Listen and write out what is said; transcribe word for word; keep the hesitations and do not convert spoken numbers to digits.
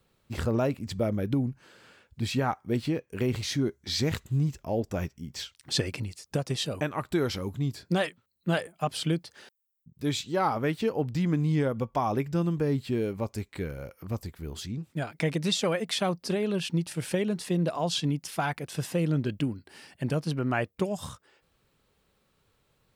die gelijk iets bij mij doen. Dus ja, weet je, regisseur zegt niet altijd iets. Zeker niet, dat is zo. En acteurs ook niet. Nee, nee, absoluut. Dus ja, weet je, op die manier bepaal ik dan een beetje wat ik, uh, wat ik wil zien. Ja, kijk, het is zo, ik zou trailers niet vervelend vinden als ze niet vaak het vervelende doen. En dat is bij mij toch